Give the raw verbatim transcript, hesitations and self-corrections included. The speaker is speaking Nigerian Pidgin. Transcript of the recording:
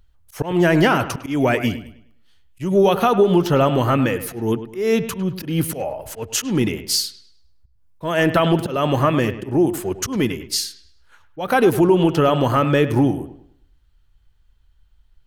From Nyanya to A Y E, you go Wakabo Murtala Mohammed for road A two three four for two minutes. Come enter Murtala Mohammed road for two minutes. Waka dey follow Murtala Mohammed road.